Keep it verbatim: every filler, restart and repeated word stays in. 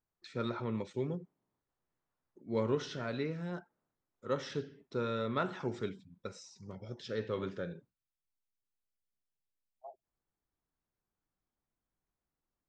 فيها اللحمة المفرومة، وارش عليها رشة آه، ملح وفلفل، بس ما بحطش اي توابل تانية.